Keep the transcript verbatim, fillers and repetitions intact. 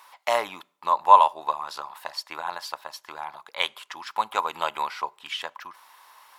eljutna valahova az a fesztivál, lesz a fesztiválnak egy csúcspontja, vagy nagyon sok kisebb csúcs.